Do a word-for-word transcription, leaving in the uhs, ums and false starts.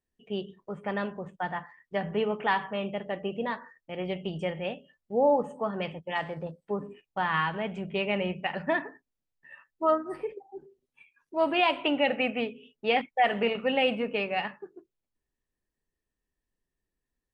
थी, उसका नाम पुष्पा था। जब भी वो क्लास में एंटर करती थी ना, मेरे जो टीचर थे वो उसको हमेशा चिढ़ाते थे, पुष्पा मैं झुकेगा नहीं साला। वो भी वो भी एक्टिंग करती थी, यस सर बिल्कुल नहीं झुकेगा।